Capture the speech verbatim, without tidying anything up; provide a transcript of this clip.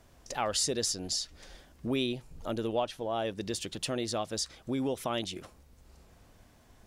Our citizens, we, under the watchful eye of the District Attorney's Office, we will find you.